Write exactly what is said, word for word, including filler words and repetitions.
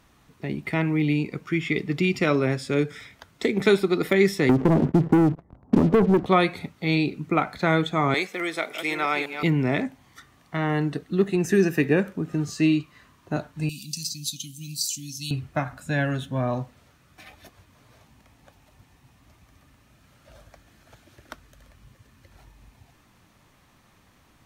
uh, you can really appreciate the detail there. So taking a close look at the face there, you can actually see what does look like a blacked out eye. There is actually an eye in there, and looking through the figure we can see that the intestine sort of runs through the back there as well.